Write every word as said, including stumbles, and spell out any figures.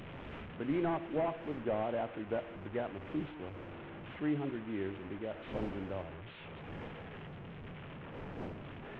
But Enoch walked with God after he begat Methuselah three hundred years and begat sons and daughters.